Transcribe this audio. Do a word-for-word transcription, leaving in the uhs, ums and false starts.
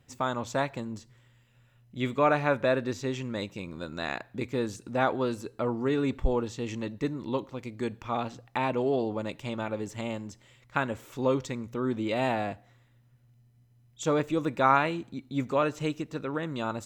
his final seconds, you've got to have better decision-making than that, because that was a really poor decision. It didn't look like a good pass at all when it came out of his hands, kind of floating through the air. So if you're the guy, you've got to take it to the rim, Giannis.